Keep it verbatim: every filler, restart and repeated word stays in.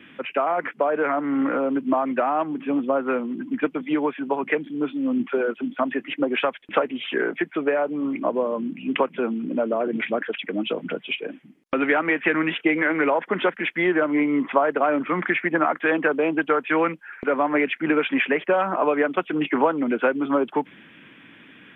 stark. Beide haben äh, mit Magen-Darm bzw. mit einem Grippevirus diese Woche kämpfen müssen und äh, haben es jetzt nicht mehr geschafft, zeitig äh, fit zu werden, aber sind trotzdem in der Lage, eine schlagkräftige Mannschaft auf den Platz zu stellen. Also wir haben jetzt ja nun nicht gegen irgendeine Laufkundschaft gespielt, wir haben gegen zwei, drei und fünf gespielt in der aktuellen Tabellensituation. Da waren wir jetzt spielerisch nicht schlechter, aber wir haben trotzdem nicht gewonnen und deshalb müssen wir jetzt gucken,